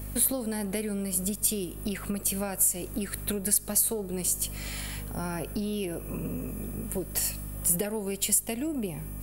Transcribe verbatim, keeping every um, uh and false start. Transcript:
Безусловно, одаренность детей, их мотивация, их трудоспособность и вот здоровое честолюбие